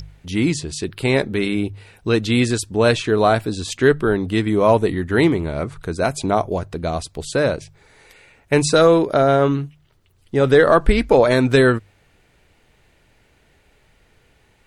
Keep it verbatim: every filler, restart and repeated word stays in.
Jesus. It can't be, let Jesus bless your life as a stripper and give you all that you're dreaming of, because that's not what the gospel says. And so, um, you know, there are people, and they're